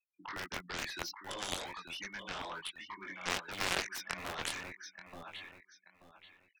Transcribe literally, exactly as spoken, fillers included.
group embraces all of human knowledge, including mathematics and logic and logic and logic.